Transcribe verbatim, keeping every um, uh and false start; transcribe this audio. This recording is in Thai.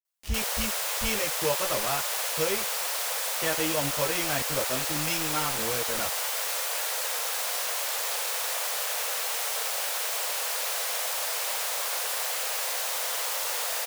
พี่พี่พี่ในครัวก็แบบว่าเฮ้ยแกไปยอมเขาได้ยังไงคือแบบตอนนั้นกูนิ่งมากเลยเว้ยแต่แบบ